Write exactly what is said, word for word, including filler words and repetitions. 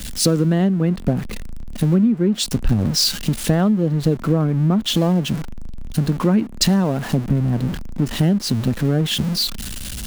So the man went back, and when he reached the palace, he found that it had grown much larger, and a great tower had been added, with handsome decorations.